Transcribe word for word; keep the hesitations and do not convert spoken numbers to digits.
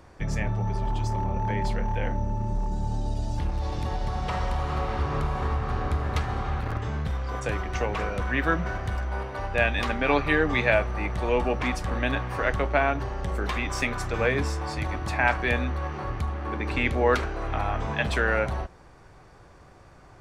example because there's just a lot of bass right there. So that's how you control the reverb. Then in the middle here we have the global beats per minute for EchoPad for beat syncs delays. So you can tap in with the keyboard, um, enter a